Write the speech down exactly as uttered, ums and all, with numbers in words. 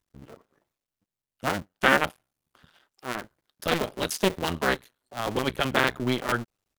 All right, fair enough. All right, tell you what, let's take one break. Uh, when we come back, we are